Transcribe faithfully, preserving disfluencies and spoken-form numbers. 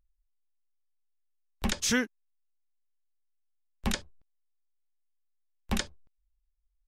吃